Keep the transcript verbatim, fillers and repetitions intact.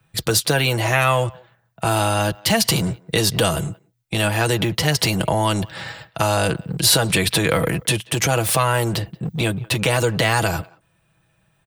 but studying how uh, testing is done. You know, how they do testing on uh, subjects to, or to to try to find, you know, to gather data